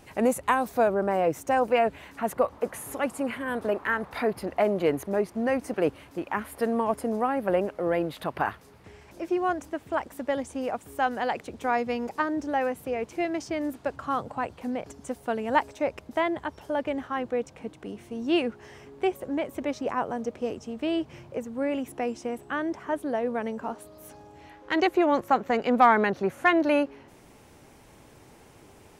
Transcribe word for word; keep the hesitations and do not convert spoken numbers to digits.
And this Alfa Romeo Stelvio has got exciting handling and potent engines, most notably the Aston Martin rivaling range topper. If you want the flexibility of some electric driving and lower C O two emissions but can't quite commit to fully electric, then a plug-in hybrid could be for you. This Mitsubishi Outlander P H E V is really spacious and has low running costs. And if you want something environmentally friendly,